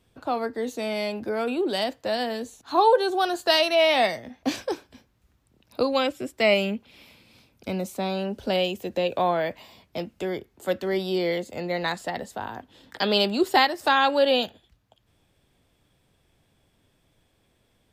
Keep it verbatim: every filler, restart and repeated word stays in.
Coworker saying, girl, you left us. Who just want to stay there? Who wants to stay in the same place that they are in three for three years and they're not satisfied? I mean, if you satisfied with it,